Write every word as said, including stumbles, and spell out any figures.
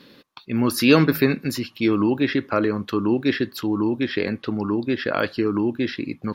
Im Museum befinden sich geologische, paläontologische, zoologische, entomologische, archäologische, ethnographischen